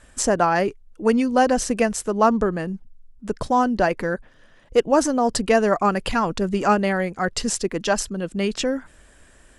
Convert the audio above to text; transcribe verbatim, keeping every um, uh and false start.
said I, "when you led us against the lumberman, the Klondiker, it wasn't altogether on account of the unerring artistic adjustment of nature?"